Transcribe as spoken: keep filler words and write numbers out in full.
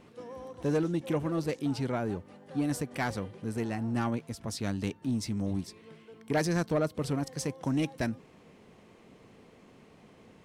Desde los micrófonos de INSI Radio y en este caso desde la nave espacial de INSI Movies. Gracias a todas las personas que se conectan